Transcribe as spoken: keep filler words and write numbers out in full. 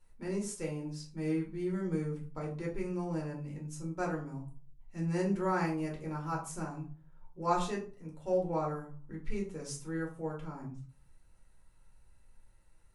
Many stains may be removed by dipping the linen in some buttermilk and then drying it in a hot sun. Wash it in cold water. Repeat this three or four times.